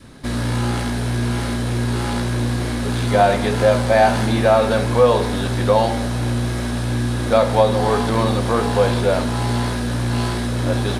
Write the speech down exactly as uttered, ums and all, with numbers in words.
But you got to get that fat meat out of them quills, because if you don't, duck wasn't worth doing in the first place then. That's just